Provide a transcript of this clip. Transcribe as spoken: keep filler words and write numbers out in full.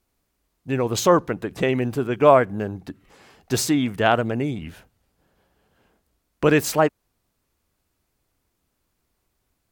You know, the serpent that came into the garden and de- deceived Adam and Eve. But it's like